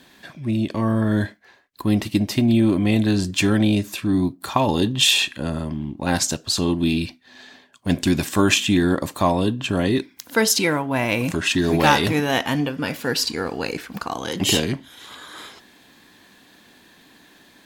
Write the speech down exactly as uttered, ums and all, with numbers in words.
We are going to continue Amanda's journey through college. Um, last episode, we went through the first year of college, right? First year away. First year we away. We got through the end of my first year away from college. Okay.